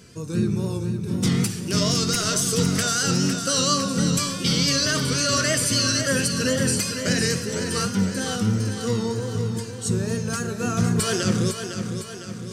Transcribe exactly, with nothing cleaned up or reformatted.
Del monte no da su canto y las flores silvestres perfuman tanto, se largaba la ropa.